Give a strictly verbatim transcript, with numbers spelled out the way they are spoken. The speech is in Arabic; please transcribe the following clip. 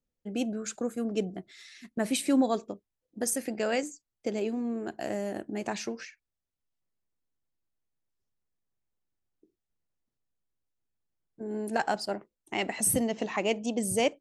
البيت بيشكروا فيهم جدا، ما فيش فيهم غلطة. بس في الجواز تلاقيهم آه، ما يتعشروش. مم، لا بصراحة، يعني بحس ان في الحاجات دي بالذات